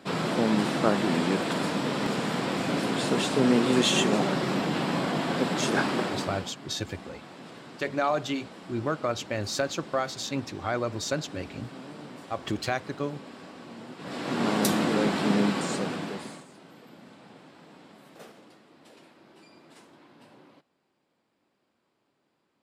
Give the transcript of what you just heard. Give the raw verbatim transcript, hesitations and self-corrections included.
コンパリュー、そして目印はこっちだ。Lab specifically. Technology we work on spans sensor processing to high-level sense making, up to tactical.